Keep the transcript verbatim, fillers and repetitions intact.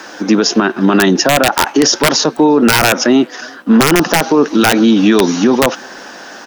दिवसमा मनाइन्छ र यस वर्षको नारा चाहिँ मानवताको लागि योग योग अफ